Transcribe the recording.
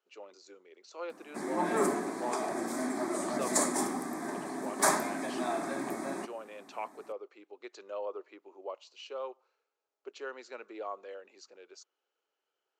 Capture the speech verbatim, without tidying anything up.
joins a Zoom meeting. So all you have to do is log in, log in, put yourself on, just watch the match, join in, talk with other people, get to know other people who watch the show. But Jeremy's going to be on there, and he's going to just